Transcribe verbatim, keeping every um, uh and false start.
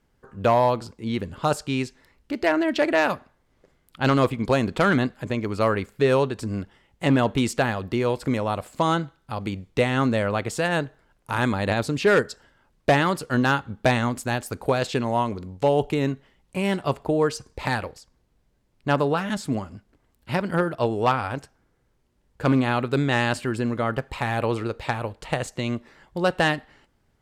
dogs, even huskies. Get down there and check it out. I don't know if you can play in the tournament. I think it was already filled. It's an M L P style deal. It's going to be a lot of fun. I'll be down there. Like I said, I might have some shirts. Bounce or not bounce, that's the question, along with Vulcan and, of course, paddles. Now, the last one, I haven't heard a lot coming out of the Masters in regard to paddles or the paddle testing. We'll let that